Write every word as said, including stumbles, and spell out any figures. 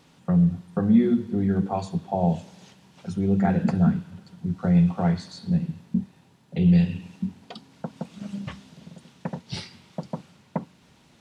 from, from you through your Apostle Paul as we look at it tonight. We pray in Christ's name. Amen.